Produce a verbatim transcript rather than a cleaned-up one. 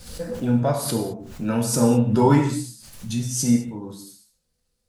e um pastor. Não são dois discípulos